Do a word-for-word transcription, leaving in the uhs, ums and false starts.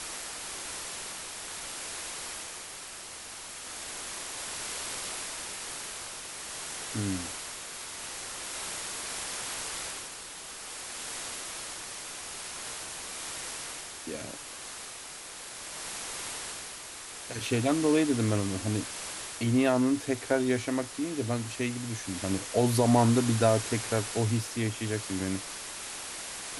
Hımm. Ya Ya, şeyden dolayı dedim ben onu, hani, en iyi anını tekrar yaşamak deyince ben şey gibi düşündüm, hani, o zamanda bir daha tekrar o hissi yaşayacaksın, hani